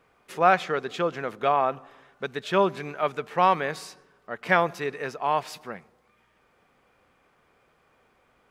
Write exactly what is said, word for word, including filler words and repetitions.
flesh are the children of God, but the children of the promise are counted as offspring.